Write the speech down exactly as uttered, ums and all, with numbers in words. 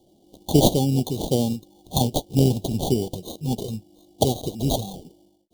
Questão nunca são out more conservative, not in perfect design.